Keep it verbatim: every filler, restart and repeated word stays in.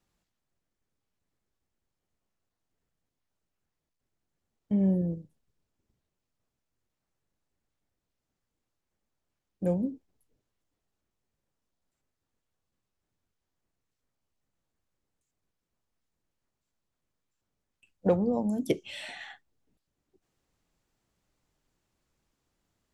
Ừ, đúng. Đúng luôn á chị.